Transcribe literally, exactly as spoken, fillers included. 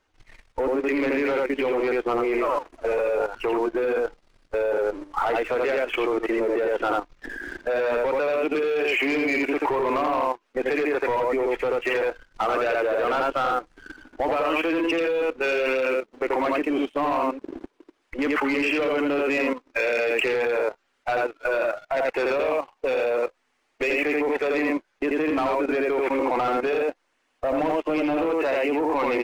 خودتون مدیراتی جمهوری اسلامی شهود هشت سالی از شروع تیمدی هستم. با توجه به شیوع ویروس کرونا یه سری اتفاقاتی افتاد که همه در جریان هستن. ما برنامه شدیم که به کمک دوستان یه پویشی را بندازیم که از ابتدا به این فکر افتادیم یه سری مواد ضد عفونی کننده و ما اینا رو تهیه بکنیم